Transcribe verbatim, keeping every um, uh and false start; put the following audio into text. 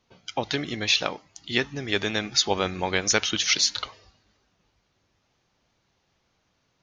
O tym i myślał. Jednym jedynym słowem mogę zepsuć wszystko.